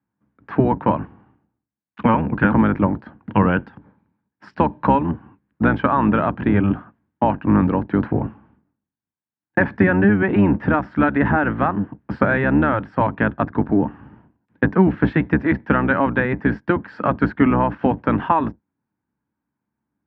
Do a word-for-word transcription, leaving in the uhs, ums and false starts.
Två kvar. Ja, okej. Okay. Kommer lite långt. All right. Stockholm den tjugoandra april artonhundraåttiotvå. Efter jag nu är intrasslad i härvan så är jag nödsakad att gå på. Ett oförsiktigt yttrande av dig till Stux att du skulle ha fått en halv